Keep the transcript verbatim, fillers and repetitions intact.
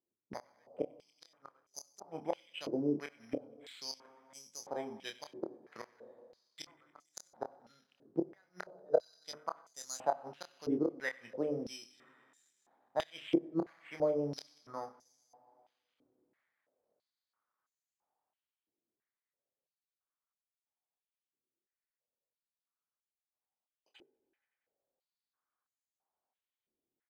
Ma comunque un solamente progetto che parte ma c'ha un sacco di problemi, quindi agisci il massimo in inverno.